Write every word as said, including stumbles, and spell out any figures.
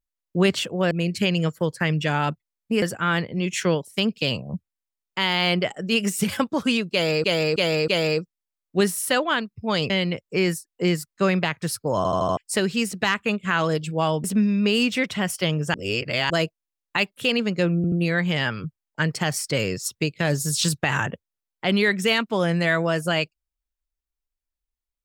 which was maintaining a full-time job. He is on neutral thinking. And the example you gave, gave, gave, gave was so on point and is, is going back to school. So he's back in college while his major test anxiety, like I can't even go near him on test days because it's just bad. And your example in there was like,